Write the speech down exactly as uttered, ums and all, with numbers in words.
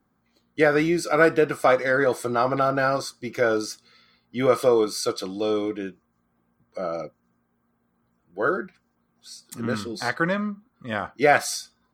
Yeah, they use unidentified aerial phenomena now because U F O is such a loaded uh, word, initials, mm, acronym. Yeah. Yes.